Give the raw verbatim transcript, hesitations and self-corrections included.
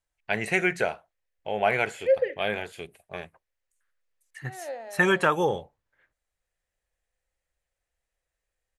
아니, 세 글자. 어, 많이 가르쳐줬다. 색을, 많이 가르쳐줬다. 어. 세, 세 새, 글자고,